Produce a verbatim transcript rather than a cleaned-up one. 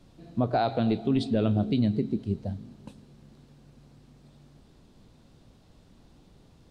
maka akan ditulis dalam hatinya titik hitam.